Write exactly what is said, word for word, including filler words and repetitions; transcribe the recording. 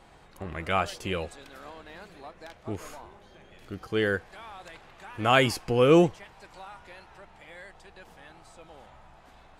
Oh my gosh, Teal. Oof. Good clear. Nice, Blue.